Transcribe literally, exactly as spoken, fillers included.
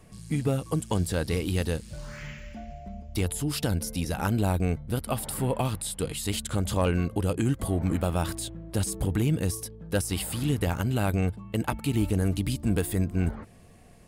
über und unter der Erde. Der Zustand dieser Anlagen wird oft vor Ort durch Sichtkontrollen oder Ölproben überwacht. Das Problem ist, dass sich viele der Anlagen in abgelegenen Gebieten befinden,